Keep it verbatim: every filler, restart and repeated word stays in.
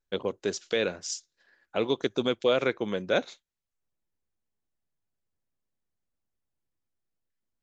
Mejor te esperas. ¿Algo que tú me puedas recomendar?